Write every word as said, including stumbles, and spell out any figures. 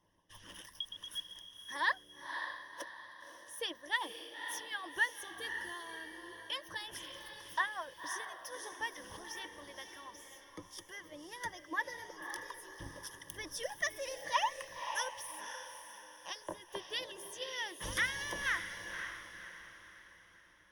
Hein? C'est vrai, tu es en bonne santé comme une fraise. Oh, je n'ai toujours pas de projet pour les vacances. Tu peux venir avec moi dans le monde fantasy. Peux-tu effacer les fraises? Oups! Elles étaient délicieuses. Ah!